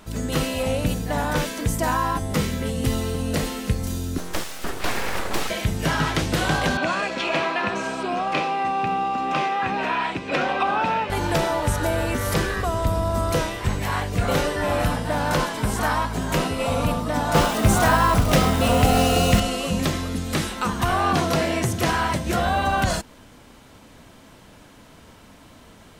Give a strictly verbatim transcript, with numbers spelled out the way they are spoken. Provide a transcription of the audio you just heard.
Me ain't nothing stopping me. And why can't I soar when all they know is made for more? There ain't nothing stopping me, ain't nothing stopping me. I always got your